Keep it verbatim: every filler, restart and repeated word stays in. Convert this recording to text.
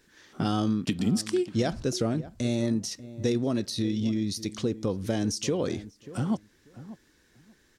Um, Gudinski? Yeah, that's right. And they wanted to use the clip of Vance Joy. Oh.